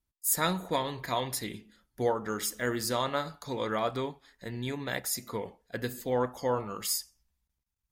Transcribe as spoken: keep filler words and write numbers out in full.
San Juan County borders Arizona, Colorado, and New Mexico at the Four Corners.